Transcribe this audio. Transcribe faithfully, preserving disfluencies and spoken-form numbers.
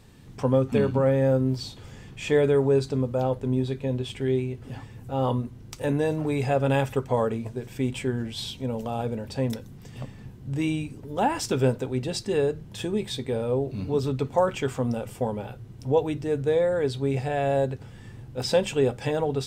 promote their mm-hmm. brands, share their wisdom about the music industry. Yeah. Um, and then we have an after party that features, you know, live entertainment. Yep. The last event that we just did two weeks ago mm-hmm. was a departure from that format. What we did there is we had essentially a panel discussion